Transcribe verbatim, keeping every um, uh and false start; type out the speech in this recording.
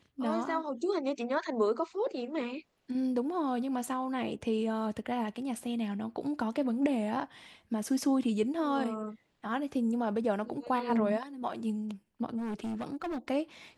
Ơ, Đó. sao hồi trước hình như chị nhớ Thành Bưởi có phốt gì mà. Ừ, đúng rồi, nhưng mà sau này thì ờ, thực ra là cái nhà xe nào nó cũng có cái vấn đề á, mà xui xui thì dính thôi. Ờ, Đó thì nhưng mà bây giờ nó cũng qua rồi ừm, á, nên mọi nhìn mọi người thì vẫn có một cái